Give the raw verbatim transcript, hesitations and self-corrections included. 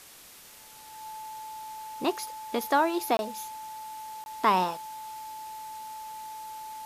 Next, the story says, Tag.